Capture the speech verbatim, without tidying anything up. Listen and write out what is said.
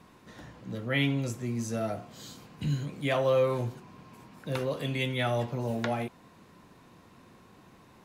The rings, these uh, yellow, a little Indian yellow, put a little white.